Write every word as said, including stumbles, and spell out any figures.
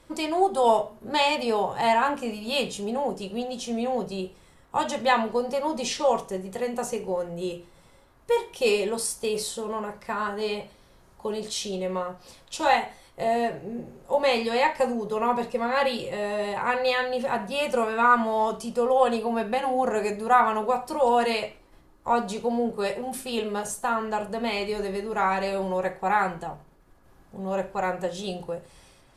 contenuto medio era anche di dieci minuti, quindici minuti. Oggi abbiamo contenuti short di trenta secondi. Perché lo stesso non accade con il cinema? Cioè, eh, o meglio, è accaduto, no? Perché magari eh, anni e anni addietro avevamo titoloni come Ben-Hur che duravano quattro ore. Oggi comunque un film standard medio deve durare un'ora e quaranta, un'ora e quarantacinque.